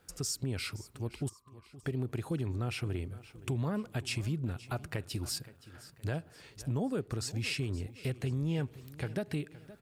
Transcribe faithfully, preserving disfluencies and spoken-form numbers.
смешивают. Вот теперь мы приходим в наше время. Туман, очевидно, откатился. Да? Новое просвещение — это не когда ты